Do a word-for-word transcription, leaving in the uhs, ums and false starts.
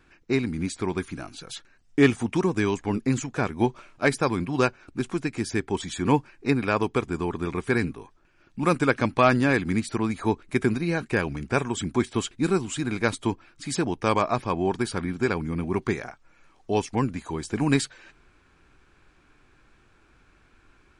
el ministro de Finanzas. El futuro de Osborne en su cargo ha estado en duda después de que se posicionó en el lado perdedor del referendo. Durante la campaña, el ministro dijo que tendría que aumentar los impuestos y reducir el gasto si se votaba a favor de salir de la Unión Europea. Osborne dijo este lunes